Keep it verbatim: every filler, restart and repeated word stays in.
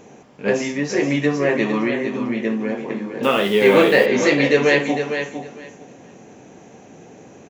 And if you say medium rare, they will really do medium rare for you. Not like here, right? Even that, you say medium rare, medium rare food.